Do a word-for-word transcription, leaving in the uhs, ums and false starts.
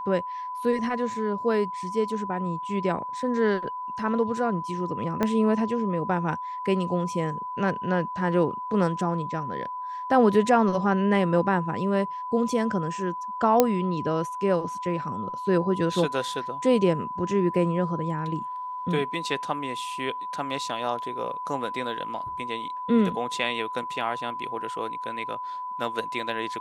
对，所以他就是会直接就是把你拒掉，甚至他们都不知道你技术怎么样，但是因为他就是没有办法给你工签，那那他就不能招你这样的人。但我觉得这样子的话，那也没有办法，因为工签可能是高于你的 skills 这一行的，所以我会觉得说是的，是的。这一点不至于给你任何的压力。嗯对，并且他们也需，他们也想要这个更稳定的人嘛，并且你你的嗯。工签也跟 P R 相比，或者说你跟那个能稳定但是一直